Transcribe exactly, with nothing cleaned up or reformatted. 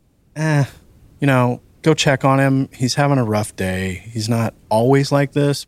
eh, you know, go check on him. He's having a rough day. He's not always like this,